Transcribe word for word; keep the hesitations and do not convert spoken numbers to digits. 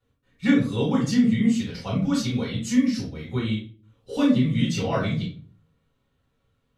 任何未经允许的传播行为均属违规。欢迎于九二零影。